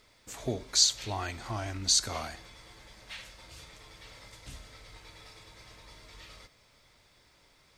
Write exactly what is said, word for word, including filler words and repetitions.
Hawks flying high in the sky.